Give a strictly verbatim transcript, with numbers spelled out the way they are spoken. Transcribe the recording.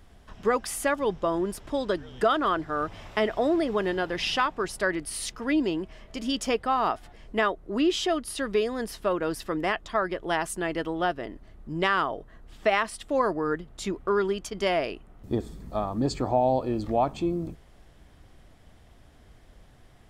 broke several bones, pulled a gun on her, and only when another shopper started screaming did he take off. Now, we showed surveillance photos from that Target last night at eleven. Now, fast forward to early today. If uh, Mister Hall is watching,